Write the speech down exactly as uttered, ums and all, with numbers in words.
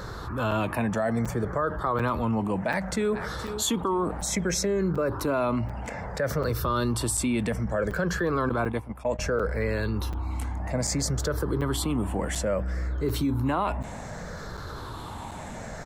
uh, kind of driving through the park. Probably not one we'll go back to super, super soon, but um, definitely fun to see a different part of the country and learn about a different culture and kind of see some stuff that we've never seen before. So if you've not